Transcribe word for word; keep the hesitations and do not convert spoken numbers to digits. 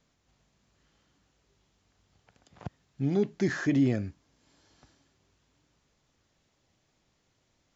ну ты хрен